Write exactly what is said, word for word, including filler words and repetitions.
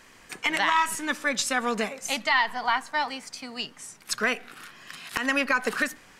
And that. It lasts in the fridge several days. It does. It lasts for at least two weeks. It's great. And then we've got the crisp